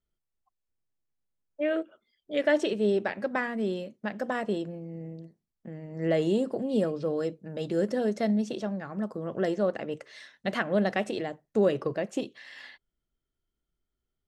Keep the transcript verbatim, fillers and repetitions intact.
Như như các chị thì bạn cấp ba thì bạn cấp ba thì ừm, ừm, lấy cũng nhiều rồi, mấy đứa chơi thân với chị trong nhóm là cũng cũng lấy rồi, tại vì nói thẳng luôn là các chị là tuổi của các chị.